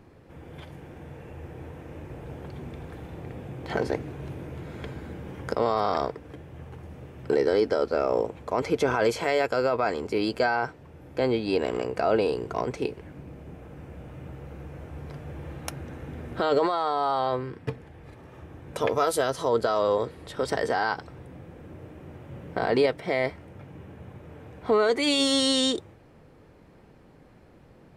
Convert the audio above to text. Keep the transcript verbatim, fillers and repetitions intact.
長城。咁啊，嚟到呢度就港鐵最後列車，一九九八年至依家，跟住二零零九年港鐵。嚇咁啊，同翻上一套就儲齊晒啦。啊！呢一 pair 係咪有啲